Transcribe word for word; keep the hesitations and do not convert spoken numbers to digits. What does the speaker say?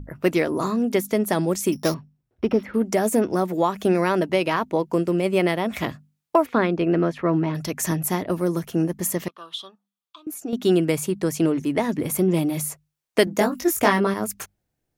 with your long-distance amorcito. Because who doesn't love walking around the Big Apple con tu media naranja? Or finding the most romantic sunset overlooking the Pacific Ocean? And sneaking in besitos inolvidables in Venice. The Delta SkyMiles